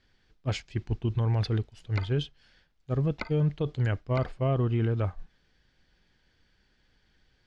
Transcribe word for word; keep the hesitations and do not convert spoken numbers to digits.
Aș fi putut normal să le customizez, dar văd că tot îmi apar farurile, da.